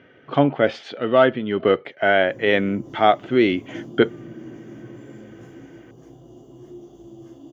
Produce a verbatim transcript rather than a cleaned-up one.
conquests arrive in your book uh, in part three, but